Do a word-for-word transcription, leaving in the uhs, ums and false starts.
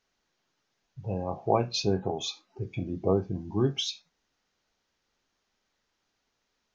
They are white circles that can be both in groups